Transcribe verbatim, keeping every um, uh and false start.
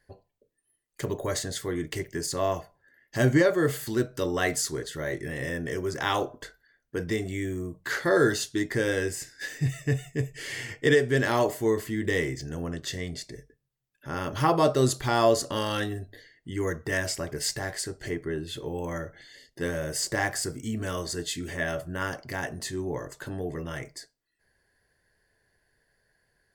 A couple questions for you to kick this off. Have you ever flipped the light switch, right? And it was out, but then you cursed because it had been out for a few days and no one had changed it? Um, how about those piles on your desk, like the stacks of papers or the stacks of emails that you have not gotten to or have come overnight?